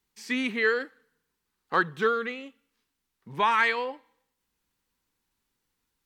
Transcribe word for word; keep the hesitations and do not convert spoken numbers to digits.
see here are dirty, vile.